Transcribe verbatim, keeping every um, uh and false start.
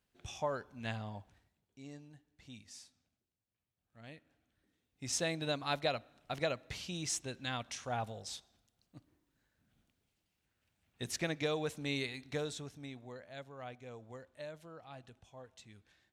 part now in peace, right? He's saying to them, I've got a, I've got a peace that now travels. It's going to go with me. It goes with me wherever I go, wherever I depart to.